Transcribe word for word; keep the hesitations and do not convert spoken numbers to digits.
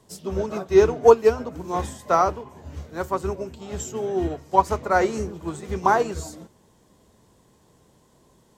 do mundo inteiro olhando para o nosso estado, né, fazendo com que isso possa atrair, inclusive, mais